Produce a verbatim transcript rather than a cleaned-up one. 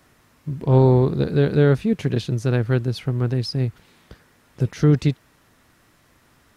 Oh, there, there are a few traditions that I've heard this from where they say the true te